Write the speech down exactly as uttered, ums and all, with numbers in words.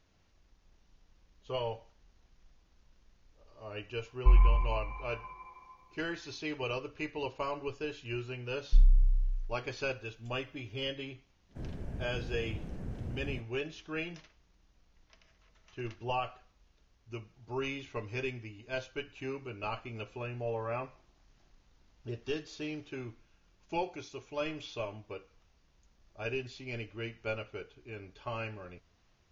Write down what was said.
So I just really don't know. I'm, I'm curious to see what other people have found with this, using this. Like I said, this might be handy as a mini windscreen to block the breeze from hitting the Esbit cube and knocking the flame all around. It did seem to focus the flame some, but I didn't see any great benefit in time or anything.